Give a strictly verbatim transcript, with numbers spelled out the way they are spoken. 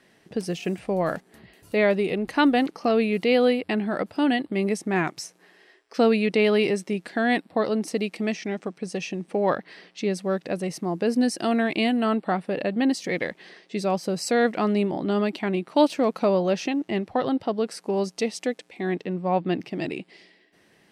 Position four. They are the incumbent Chloe Eudaly and her opponent Mingus Mapps. Chloe Eudaly is the current Portland City Commissioner for Position four. She has worked as a small business owner and nonprofit administrator. She's also served on the Multnomah County Cultural Coalition and Portland Public Schools District Parent Involvement Committee.